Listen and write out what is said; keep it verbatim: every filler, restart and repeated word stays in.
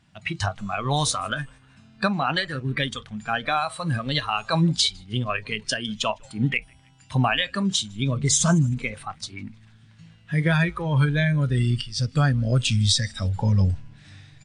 阿 Peter 同埋 Rosa 咧，今晚咧就會繼續同大家分享一下金池以外嘅製作點滴，同埋咧金池以外嘅新嘅發展。係嘅，喺過去咧，我哋其實都係摸住石頭過路。